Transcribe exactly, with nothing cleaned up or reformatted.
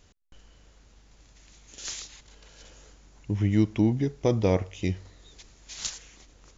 в ютубе подарки